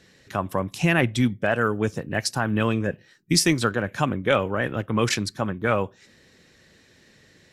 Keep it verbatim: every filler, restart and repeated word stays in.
come from? Can I do better with it next time, knowing that these things are going to come and go, right? Like emotions come and go.